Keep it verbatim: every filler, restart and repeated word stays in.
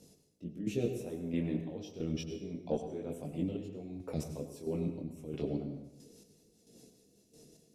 Die Bücher zeigen neben den Ausstellungsstücken auch Bilder von Hinrichtungen, Kastrationen und Folterungen.